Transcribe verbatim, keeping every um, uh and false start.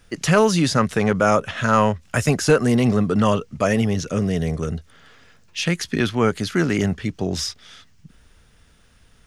It tells you something about how, I think certainly in England, but not by any means only in England, Shakespeare's work is really in people's